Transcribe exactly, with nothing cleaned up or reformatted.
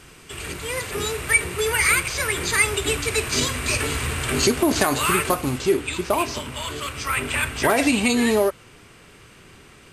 Excuse me, but we were actually trying to get to the chieftain. Jupo sounds pretty fucking cute. She's awesome. Why is he hanging or